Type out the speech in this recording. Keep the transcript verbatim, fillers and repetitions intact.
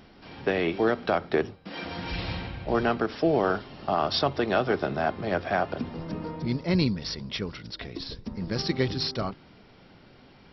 they were abducted, or number four, uh, something other than that may have happened. In any missing children's case, investigators start